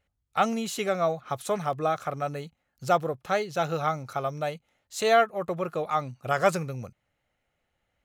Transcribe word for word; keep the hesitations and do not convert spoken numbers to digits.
आंनि सिगाङाव हाबसन-हाब्ला खारनानै जाब्रबथाय जाहोहां खालामनाय शेयार्ड अट'फोरखौ आं रागा जोंदोंमोन!